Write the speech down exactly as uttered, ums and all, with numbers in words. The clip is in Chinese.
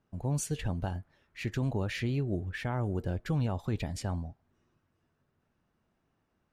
公司承办，是中国“十一五”“十二五”的重要会展项目。